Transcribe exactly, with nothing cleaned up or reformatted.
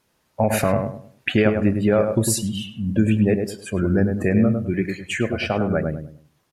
Enfin, Pierre dédia aussi une devinette sur le même thème de l'écriture à Charlemagne.